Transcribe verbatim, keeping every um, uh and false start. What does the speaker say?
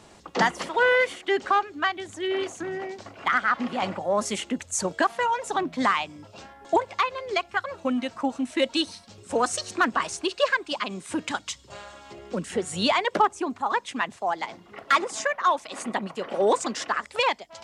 Das Frühstück kommt, meine Süßen. Da haben wir ein großes Stück Zucker für unseren Kleinen. Und einen leckeren Hundekuchen für dich. Vorsicht, man beißt nicht die Hand, die einen füttert. Und für Sie eine Portion Porridge, mein Fräulein. Alles schön aufessen, damit ihr groß und stark werdet.